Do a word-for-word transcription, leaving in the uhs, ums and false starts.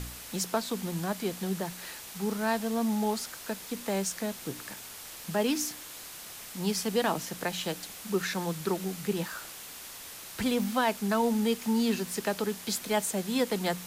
неспособным на ответный удар, буравила мозг, как китайская пытка. Борис не собирался прощать бывшему другу грех. Плевать на умные книжицы, которые пестрят советами от